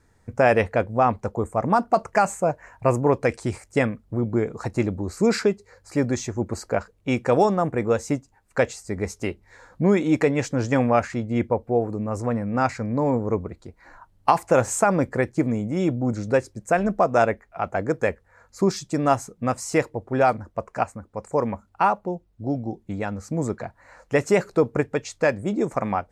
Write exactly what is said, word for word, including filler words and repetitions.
В комментариях, как вам такой формат подкаста, разбор таких тем вы бы хотели бы услышать в следующих выпусках и кого нам пригласить в качестве гостей. Ну и, конечно, ждем ваши идеи по поводу названия нашей новой рубрики. Автора самой креативной идеи будет ждать специальный подарок от Агатек. Слушайте нас на всех популярных подкастных платформах Apple, Google и Яндекс.Музыка. Для тех, кто предпочитает видеоформат,